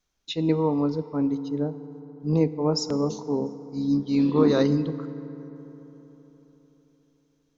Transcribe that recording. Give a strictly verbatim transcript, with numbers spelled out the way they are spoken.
gice nibo bamaze kwandikira Inteko basaba ko iyi ngingo yahinduka